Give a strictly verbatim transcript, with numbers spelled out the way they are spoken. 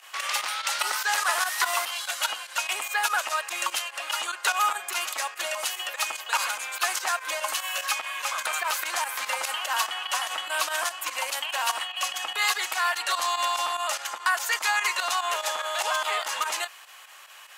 Inside my heart, inside my body, you don't take your place. Special place, cause I feel like they enter. Now my heart they enter. Baby, carry go, I say carry go. My